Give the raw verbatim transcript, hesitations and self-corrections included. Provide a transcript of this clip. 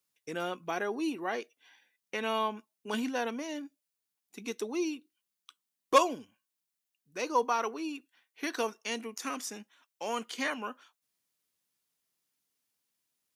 and uh, buy their weed, right? And um, when he let them in to get the weed, boom, they go buy the weed. Here comes Andrew Thompson on camera